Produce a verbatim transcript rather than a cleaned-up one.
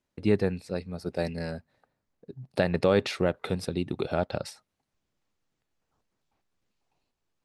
bei dir denn, sag ich mal, so deine, deine Deutsch-Rap-Künstler, die du gehört hast?